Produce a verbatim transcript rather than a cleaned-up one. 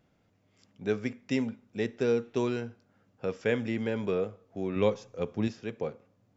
the victim later told her family member who lodged a police report